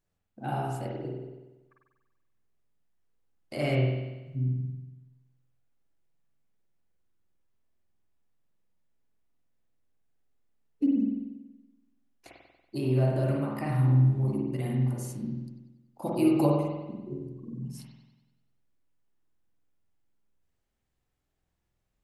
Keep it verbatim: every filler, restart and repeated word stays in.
Ah, sério. É. Eu adoro macarrão, molho branco, assim. Com- Eu gosto.